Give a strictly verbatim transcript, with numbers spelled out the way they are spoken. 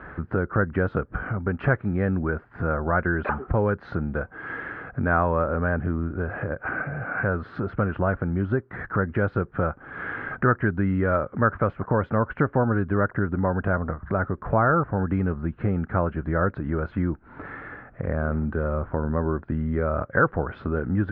Uh, Craig Jessup. I've been checking in with uh, writers and poets, and uh, now uh, a man who uh, has spent his life in music. Craig Jessup uh, directed the uh, American Festival Chorus and Orchestra, formerly director of the Mormon Tabernacle Choir, former dean of the Kane College of the Arts at U S U, and uh, former member of the uh, Air Force. So the music